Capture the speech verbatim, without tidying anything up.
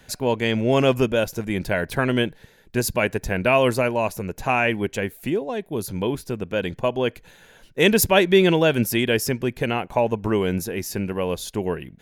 basketball game, one of the best of the entire tournament. Despite the ten dollars I lost on the Tide, which I feel like was most of the betting public. And despite being an eleven seed, I simply cannot call the Bruins a Cinderella story.